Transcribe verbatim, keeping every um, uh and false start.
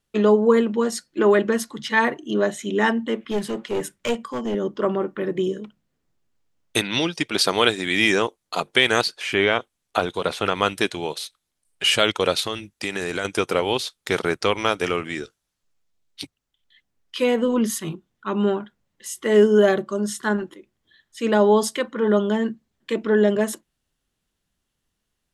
Y lo vuelvo a es lo vuelvo a escuchar y vacilante pienso que es eco del otro amor perdido. En múltiples amores dividido, apenas llega al corazón amante tu voz. Ya el corazón tiene delante otra voz que retorna del olvido. Qué dulce, amor, este dudar constante. Si la voz que prolongan, que prolongas